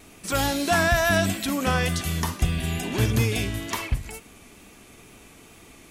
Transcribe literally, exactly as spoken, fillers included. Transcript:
Stranded tonight with me.